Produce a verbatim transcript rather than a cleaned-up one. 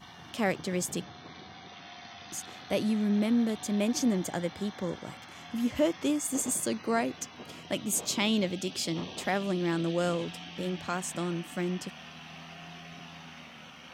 characteristic that you remember to mention them to other people. Like, have you heard this? This is so great. Like this chain of addiction travelling around the world, being passed on friend to